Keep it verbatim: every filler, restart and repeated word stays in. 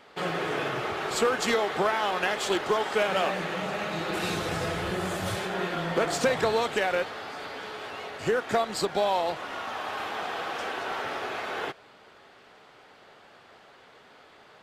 Sergio Brown actually broke that up. Let's take a look at it. Here comes the ball.